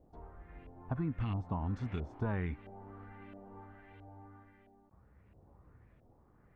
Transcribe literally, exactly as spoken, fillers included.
have been passed on to this day.